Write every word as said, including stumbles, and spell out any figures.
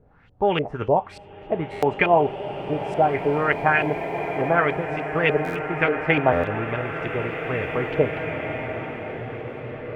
Ball into the box, headed towards goal. Good save for Hurricane. Romero gets it clear, but it's his own teammate, and he managed to get it clear for a kick.